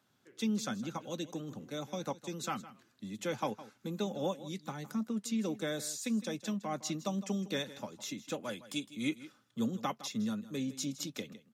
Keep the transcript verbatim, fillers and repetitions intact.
精神以及我哋共同嘅開拓精神，而最後令到我以大家都知道嘅星際爭霸戰當中嘅台詞作為結語，勇踏前人未知之境。